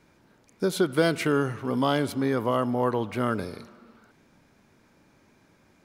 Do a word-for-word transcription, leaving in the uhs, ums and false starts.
This adventure reminds me of our mortal journey.